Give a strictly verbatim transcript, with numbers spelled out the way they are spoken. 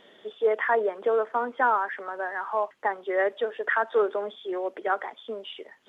一些他研究的方向啊什么的，然后感觉就是他做的东西我比较感兴趣，